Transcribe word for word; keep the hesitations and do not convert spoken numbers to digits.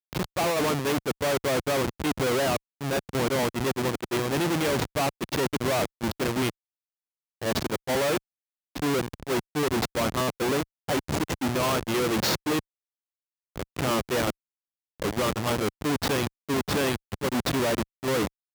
follow one rate the bar bar bar and keep her around. And that's more all you never want to do. And anything else but the second rug who's going to win. As to the follow, two and three quarters by half a length, eight sixty-nine the early split. And carved out a run home of fourteen fourteen, twenty-two eighty-three.